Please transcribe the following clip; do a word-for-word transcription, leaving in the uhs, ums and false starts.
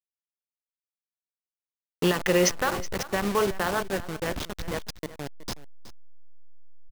La cresta està envoltada per diversos llacs petits.